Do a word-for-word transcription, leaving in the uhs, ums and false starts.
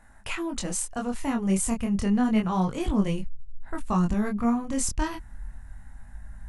countess of a family second to none in all Italy, her father a Grand d'Espagne.